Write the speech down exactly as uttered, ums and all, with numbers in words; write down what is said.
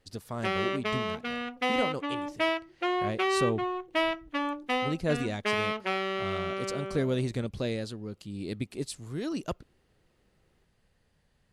is defined by what we do not know. We don't know anything, right? So Malik has the accident. Uh, it's unclear whether he's going to play as a rookie. It be- it's really up